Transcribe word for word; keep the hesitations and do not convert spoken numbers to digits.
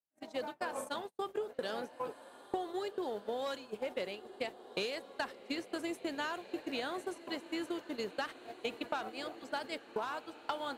de educação sobre o trânsito. Com muito humor e reverência, esses artistas ensinaram que crianças precisam utilizar equipamentos adequados ao andar